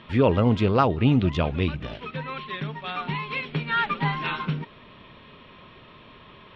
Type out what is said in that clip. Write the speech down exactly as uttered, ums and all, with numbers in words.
violão de Laurindo de Almeida.